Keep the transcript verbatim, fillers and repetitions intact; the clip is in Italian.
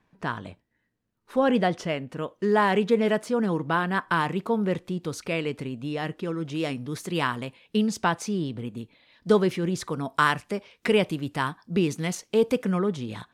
Tale. Fuori dal centro, la rigenerazione urbana ha riconvertito scheletri di archeologia industriale in spazi ibridi, dove fioriscono arte, creatività, business e tecnologia.